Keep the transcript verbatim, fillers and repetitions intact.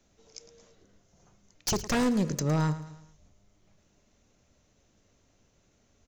титаник два